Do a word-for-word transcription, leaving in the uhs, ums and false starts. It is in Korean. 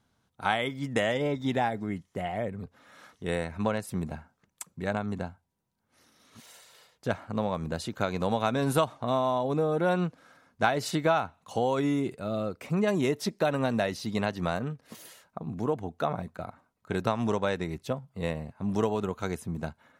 알기 내 얘기를 하고 있다. 이러면 예, 한번 했습니다. 미안합니다. 자, 넘어갑니다. 시크하게 넘어가면서 어, 오늘은 날씨가 거의 어, 굉장히 예측 가능한 날씨이긴 하지만 한번 물어볼까 말까. 그래도 한번 물어봐야 되겠죠? 예, 한번 물어보도록 하겠습니다.